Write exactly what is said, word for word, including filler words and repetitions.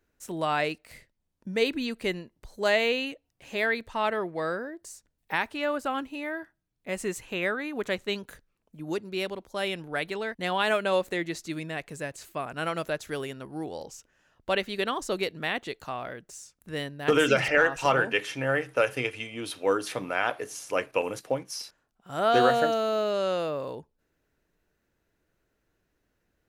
like maybe you can play Harry Potter words. Accio is on here as his Harry, which I think you wouldn't be able to play in regular. Now, I don't know if they're just doing that because that's fun. I don't know if that's really in the rules. But if you can also get magic cards, then that's So there's a Harry possible. Potter dictionary that I think if you use words from that, it's like bonus points. Oh.